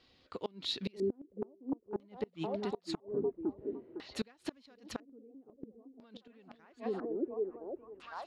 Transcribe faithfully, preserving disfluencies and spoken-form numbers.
Und wie es eine bewegte Zukunft. Zu Gast habe ich heute zwei Kollegen aus dem Vorpommern Studienpreis.